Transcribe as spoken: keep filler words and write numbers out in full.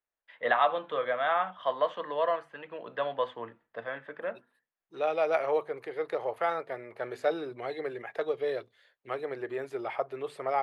العبوا انتوا يا جماعه، خلصوا اللي ورا مستنيكم قدامه باصولي. انت فاهم الفكره؟ لا لا لا، هو كان غير كده، هو فعلا كان كان مثال المهاجم اللي محتاجه الريال، المهاجم اللي بينزل لحد نص ملعب